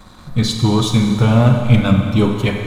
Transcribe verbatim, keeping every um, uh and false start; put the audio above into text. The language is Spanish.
Estuvo centrada en Antioquia.